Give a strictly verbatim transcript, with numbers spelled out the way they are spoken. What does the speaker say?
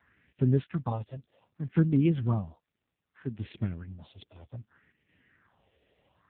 for Mister Boffin, and for me as well, said the smiling Missus Boffin.